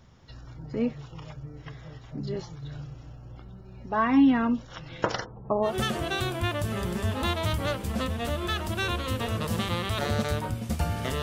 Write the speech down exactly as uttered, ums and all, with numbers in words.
See? Just bam. Or